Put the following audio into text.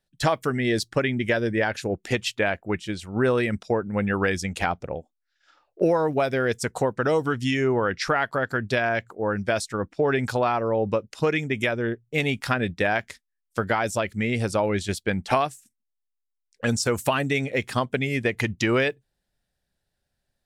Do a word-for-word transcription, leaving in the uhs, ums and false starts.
tough for me is putting together the actual pitch deck, which is really important when you're raising capital. Or whether it's a corporate overview or a track record deck or investor reporting collateral, but putting together any kind of deck for guys like me has always just been tough. And so finding a company that could do it